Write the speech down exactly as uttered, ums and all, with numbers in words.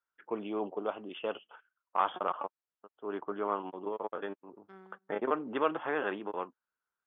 كل يوم كل واحد بيشير عشرة خمستاشر ستوري كل يوم عن الموضوع، وبعدين إمم. يعني دي برضه دي برضه حاجة غريبة برضه.